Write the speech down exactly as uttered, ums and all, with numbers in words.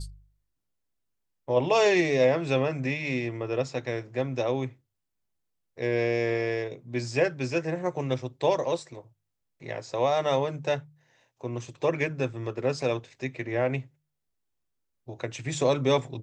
والله ايام زمان دي المدرسه كانت جامده قوي. آه، بالذات بالذات ان احنا كنا شطار اصلا. يعني سواء انا وانت كنا شطار جدا في المدرسه لو تفتكر يعني. وكانش في سؤال بيقف